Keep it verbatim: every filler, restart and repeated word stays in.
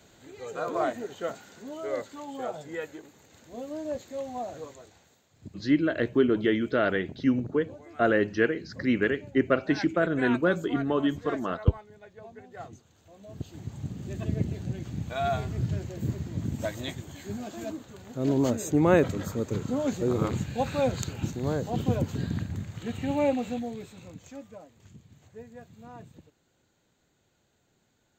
Давай, все, все, съедем. Zilla è quello di aiutare chiunque a leggere, scrivere e partecipare nel web in modo informato. А ну на, снимает он, смотри. По-перше, снимает. По-перше, відкриваємо зимовий сезон. Що далі? дев'ятнадцять